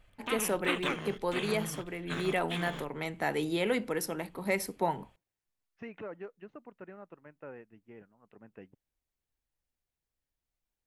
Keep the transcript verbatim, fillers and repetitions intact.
que sobrevi- que podría sobrevivir a una tormenta de hielo y por eso la escoges, supongo. Sí, claro, yo, yo soportaría una tormenta de, de hielo, ¿no? Una tormenta de